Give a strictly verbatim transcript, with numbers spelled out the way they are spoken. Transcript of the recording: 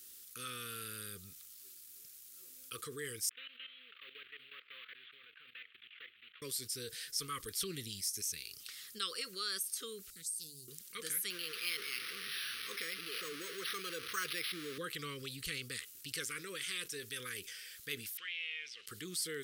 um, a career in singing, or was it more so I just want to come back to Detroit to be closer to some opportunities to sing? No, it was to pursue okay. the singing and acting. Okay, yeah. So what were some of the projects you were working on when you came back? Because I know it had to have been like maybe friends or producers.